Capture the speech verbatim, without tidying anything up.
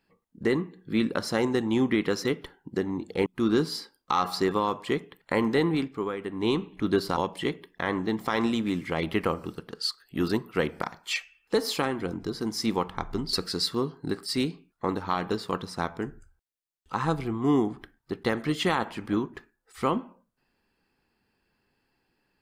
Then we'll assign the new dataset then to this AppSeva object, and then we'll provide a name to this object, and then finally we'll write it onto the disk using write batch. Let's try and run this and see what happens. Successful. Let's see on the hard disk what has happened. I have removed the temperature attribute from